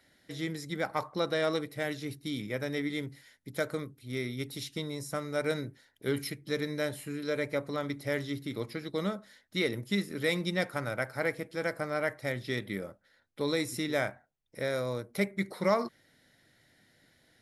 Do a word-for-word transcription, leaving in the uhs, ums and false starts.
tercihimiz gibi akla dayalı bir tercih değil ya da ne bileyim bir takım yetişkin insanların ölçütlerinden süzülerek yapılan bir tercih değil. O çocuk onu diyelim ki rengine kanarak, hareketlere kanarak tercih ediyor. Dolayısıyla e, tek bir kural